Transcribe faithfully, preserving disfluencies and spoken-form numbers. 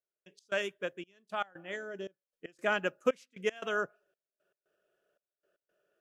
sake that the entire narrative is kind of pushed together